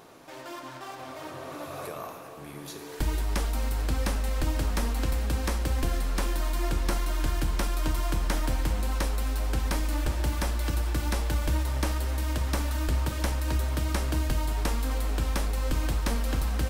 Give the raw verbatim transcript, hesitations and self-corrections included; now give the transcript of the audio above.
God music.